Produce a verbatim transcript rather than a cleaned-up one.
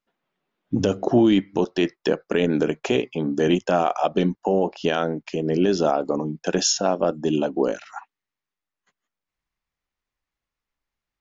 Da cui potette apprendere che, in verità, a ben pochi anche nell'esagono interessava della guerra.